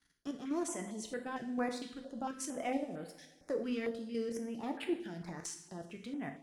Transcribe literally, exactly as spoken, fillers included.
And Allison has forgotten where she put the box of arrows that we are to use in the archery contest after dinner.